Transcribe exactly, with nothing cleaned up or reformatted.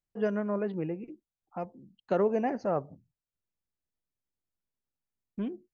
General knowledge मिलेगी। आप करोगे ना ऐसा आप? हम्म।